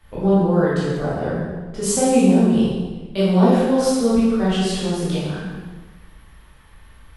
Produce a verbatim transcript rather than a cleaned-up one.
one word, dear brother, to say you know me, and life will still be precious to us again.